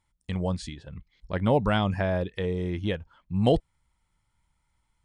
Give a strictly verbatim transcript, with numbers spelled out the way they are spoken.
in one season. Like Noah Brown had a he had multiple